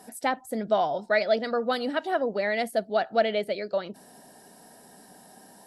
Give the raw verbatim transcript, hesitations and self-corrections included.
steps involved, right? Like number one, you have to have awareness of what, what it is that you're going through.